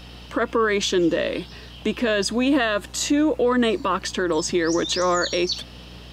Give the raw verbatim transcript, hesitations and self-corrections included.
preparation day, because we have two ornate box turtles here, which are a